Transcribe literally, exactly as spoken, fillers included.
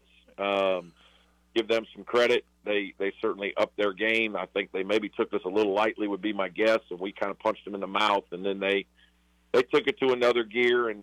Um, give them some credit. They they certainly upped their game. I think they maybe took us a little lightly would be my guess, and we kind of punched them in the mouth, and then they they took it to another gear and,